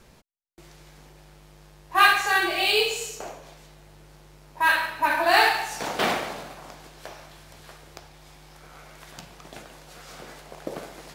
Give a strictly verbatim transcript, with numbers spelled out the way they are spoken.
Pack stand ease. Pack, pack left.